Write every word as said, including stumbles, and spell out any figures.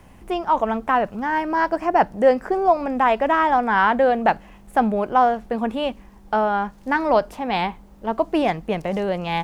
จริงออกกำลังกายแบบง่ายมากก็แค่แบบเดินขึ้นลงบันไดก็ได้แล้วนะเดินแบบสมมุติเราเป็นคนที่เอ่อนั่งรถใช่ไหมแล้วก็เปลี่ยนเปลี่ยนไปเดินไง